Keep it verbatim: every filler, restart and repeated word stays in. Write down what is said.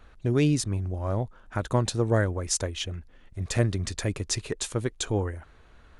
Louise, meanwhile, had gone to the railway station, intending to take a ticket for Victoria.